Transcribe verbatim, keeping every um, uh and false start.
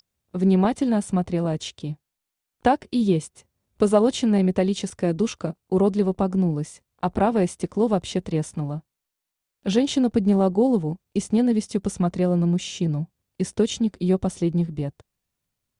Внимательно осмотрела очки. Так и есть. Позолоченная металлическая дужка уродливо погнулась, а правое стекло вообще треснуло. Женщина подняла голову и с ненавистью посмотрела на мужчину, источник ее последних бед.